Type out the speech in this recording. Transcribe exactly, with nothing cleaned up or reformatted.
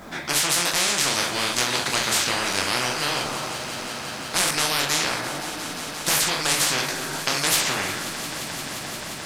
If there's an angel that would that looked like a star to them, I don't know. I have no idea. That's what makes it a mystery.